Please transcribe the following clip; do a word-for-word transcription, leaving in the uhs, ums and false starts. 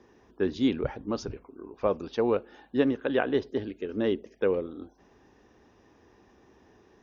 تسجيل واحد مصري يقول له فاضل شوا يعني قال لي علاش تهلك غنايتك توا